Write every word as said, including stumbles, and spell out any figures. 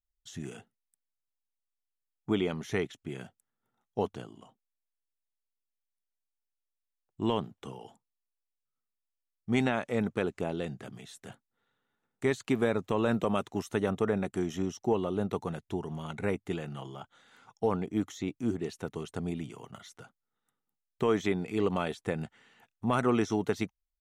syö. William Shakespeare, Otello. Lontoo. Minä en pelkää lentämistä. Keskiverto lentomatkustajan todennäköisyys kuolla lentokoneturmaan reittilennolla on yksi yhdestätoista miljoonasta. Toisin ilmaisten, mahdollisuutesi